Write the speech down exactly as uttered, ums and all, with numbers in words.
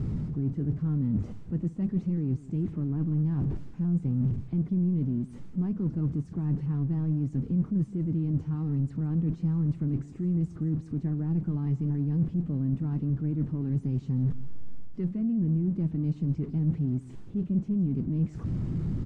to the comment, but the Secretary of State for Leveling Up, Housing, and Communities, Michael Gove, described how values of inclusivity and tolerance were under challenge from extremist groups which are radicalizing our young people and driving greater polarization. Defending the new definition to M Ps, he continued, it makes